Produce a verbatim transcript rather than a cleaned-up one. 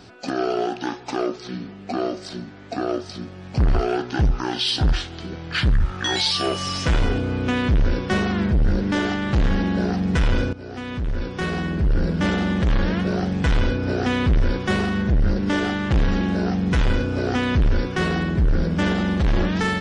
Essas putinhas safadas.